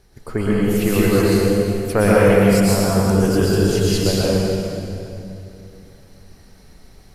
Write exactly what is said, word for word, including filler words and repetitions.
The queen, furious, throwing her hands down the lizards as she sped over.